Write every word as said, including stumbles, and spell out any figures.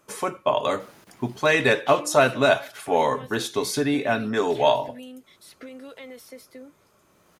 footballer who played at outside left for Bristol City and Millwall.